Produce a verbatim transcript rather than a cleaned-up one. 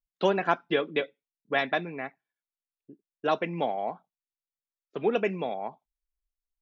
โทษนะครับเดี๋ยวเดี๋ยวแวนแป๊บหนึ่งนะเราเป็นหมอสมมุติเราเป็นหมอ